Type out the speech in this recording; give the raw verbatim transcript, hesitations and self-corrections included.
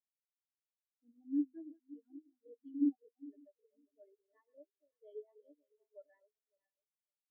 En una producción se tiene en cuenta los forestales, cereales y forrajes.